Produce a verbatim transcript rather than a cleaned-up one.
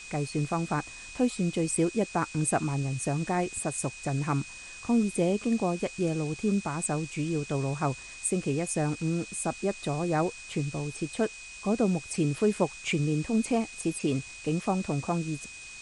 計算方法推算最少一百五十萬人上街，實屬震撼。抗議者經過一夜露天把守主要道路後，星期一上午十一左右全部撤出，嗰度目前恢復全面通車。此前警方同抗議